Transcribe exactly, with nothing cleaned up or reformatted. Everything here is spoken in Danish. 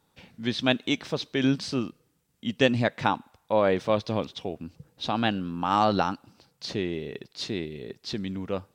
Hvis man ikke får spilletid i den her kamp og er i førsteholdstruppen, så er man meget langt til, til, til minutter